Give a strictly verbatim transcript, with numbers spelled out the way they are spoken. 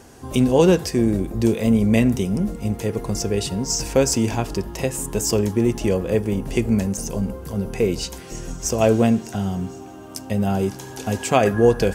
In order to do any mending in paper conservations, first you have to test the solubility of every pigment on, on the page. So I went um, and I, I tried water